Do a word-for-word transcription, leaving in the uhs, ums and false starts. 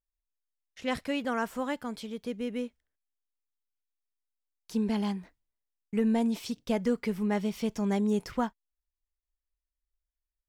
Je l'ai recueilli dans la forêt quand il était bébé. Kimbalan, le magnifique cadeau que vous m'avez fait ton ami et toi.